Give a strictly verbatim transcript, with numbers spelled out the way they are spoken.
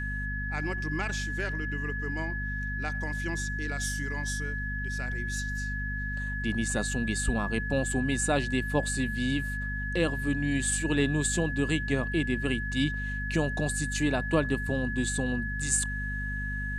à notre marche vers le développement, la confiance et l'assurance de sa réussite. Denis Sassou Nguesso, en réponse au message des forces vives, est revenu sur les notions de rigueur et de vérité qui ont constitué la toile de fond de son discours.